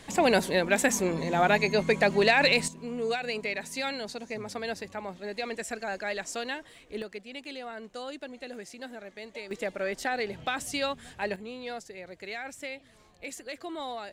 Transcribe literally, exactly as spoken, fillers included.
Está bueno, la plaza es un, la verdad que quedó espectacular, es un lugar de integración, nosotros que más o menos estamos relativamente cerca de acá de la zona, eh, lo que tiene que levantó y permite a los vecinos de repente, viste, aprovechar el espacio, a los niños eh, recrearse. Es, es como